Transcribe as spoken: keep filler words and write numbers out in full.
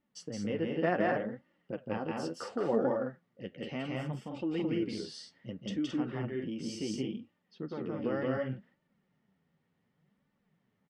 So they made it better, but at its core, it came from Polybius in two hundred B C. So we're going to learn